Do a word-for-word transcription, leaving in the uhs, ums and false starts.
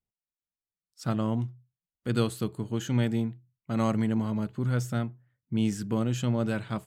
سلام، به داستاکو خوش اومدین. من آرمین محمدپور هستم، میزبان شما در هفتاد